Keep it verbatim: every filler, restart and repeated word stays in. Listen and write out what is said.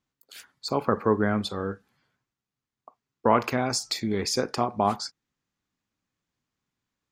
Software programs are broadcast to a set-top box